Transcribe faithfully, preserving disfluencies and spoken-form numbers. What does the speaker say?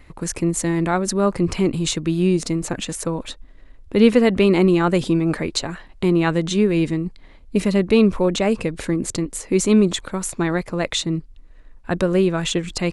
was concerned, I was well content he should be used in such a sort. But if it had been any other human creature, any other Jew even, if it had been poor Jacob, for instance, whose image crossed my recollection, I believe I should have taken